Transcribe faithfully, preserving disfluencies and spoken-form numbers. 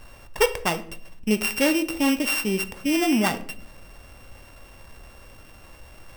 Quick Fight makes dirty canvas shoes clean and white.